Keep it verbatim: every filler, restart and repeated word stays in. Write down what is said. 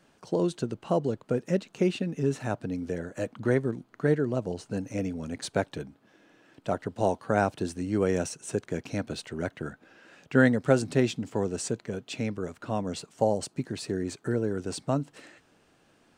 closed to the public, but education is happening there at greater, greater levels than anyone expected. Doctor Paul Kraft is the U A S Sitka Campus Director. During a presentation for the Sitka Chamber of Commerce Fall Speaker Series earlier this month,